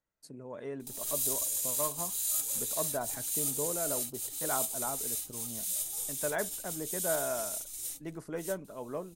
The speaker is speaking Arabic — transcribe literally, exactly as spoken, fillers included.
اللي هو ايه اللي بتقضي وقت فراغها بتقضي على الحاجتين دول لو بتلعب العاب الكترونيه. انت لعبت قبل كده ليج اوف ليجند او لول؟